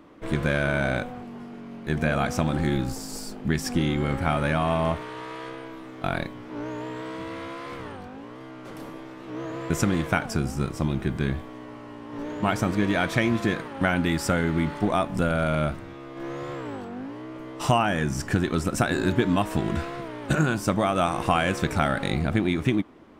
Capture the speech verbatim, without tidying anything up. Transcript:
if they're if they're like someone who's risky with how they are. Like, there's so many factors that someone could do. Mic sounds good. Yeah, I changed it, Randy, so we brought up the highs because it was, it was a bit muffled. So I brought out the highs for clarity. I think we I think we